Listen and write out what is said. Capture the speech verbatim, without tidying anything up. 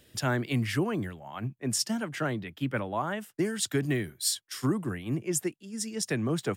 time enjoying your lawn instead of trying to keep it alive? There's good news. TruGreen is the easiest and most